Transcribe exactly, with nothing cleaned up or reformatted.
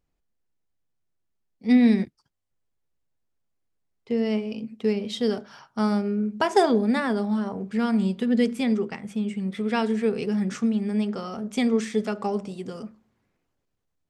嗯。对对，是的，嗯，巴塞罗那的话，我不知道你对不对建筑感兴趣，你知不知道就是有一个很出名的那个建筑师叫高迪的？